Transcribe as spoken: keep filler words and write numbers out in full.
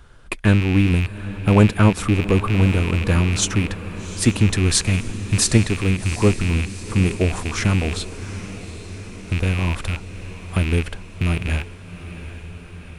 And reeling, I went out through the broken window and down the street, seeking to escape, instinctively and gropingly, from the awful shambles. And thereafter, I lived nightmare.